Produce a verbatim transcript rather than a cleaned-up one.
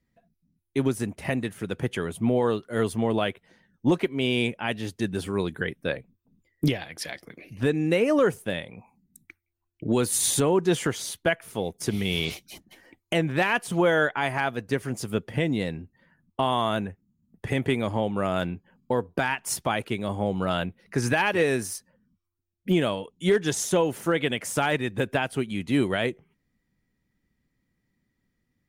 it was intended for the pitcher. It was more, or it was more like, look at me, I just did this really great thing. Yeah, exactly. The Naylor thing was so disrespectful to me, and that's where I have a difference of opinion on pimping a home run or bat spiking a home run, because that is, you know, you're just so friggin' excited that that's what you do, right?